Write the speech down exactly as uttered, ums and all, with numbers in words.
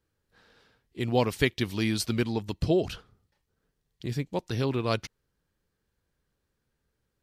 in what effectively is the middle of the port. You think, what the hell did I...